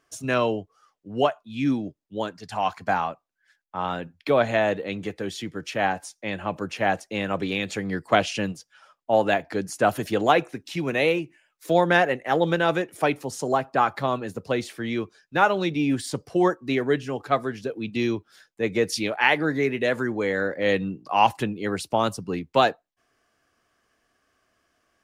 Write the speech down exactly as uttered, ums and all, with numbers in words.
us know what you want to talk about. Uh, go ahead and get those super chats and Humper chats in. I'll be answering your questions, all that good stuff. If you like the Q and A format, an element of it, Fightful Select dot com is the place for you. Not only do you support the original coverage that we do that gets, you know, aggregated everywhere and often irresponsibly, but